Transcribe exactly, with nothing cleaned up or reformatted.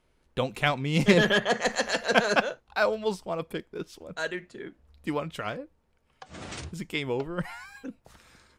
Don't count me in. I almost want to pick this one. I do too. Do you want to try it? Is it game over?